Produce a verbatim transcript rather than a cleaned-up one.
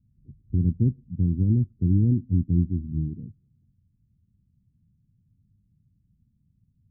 sobretot dels homes que viuen en països lliures.